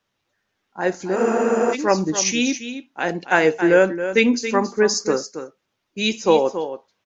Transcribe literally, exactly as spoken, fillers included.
I've learned from the sheep, and I've learned things from Crystal, he thought.